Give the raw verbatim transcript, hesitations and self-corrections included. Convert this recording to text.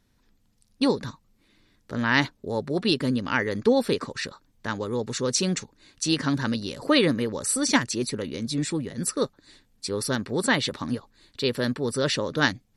又道：本来我不必跟你们二人多费口舌，但我若不说清楚，嵇康他们也会认为我私下截取了袁军书原册，就算不再是朋友，这份不择手段